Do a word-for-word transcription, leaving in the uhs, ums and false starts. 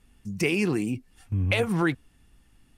daily, mm-hmm. every